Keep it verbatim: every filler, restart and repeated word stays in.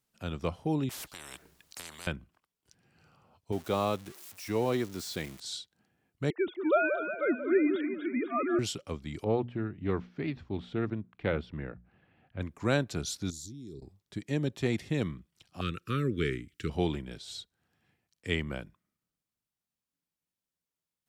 and of the Holy Spirit. Amen. O God, joy of the saints, make us of the altar your faithful servant Casimir, and grant us the zeal to imitate him on our way to holiness. Amen.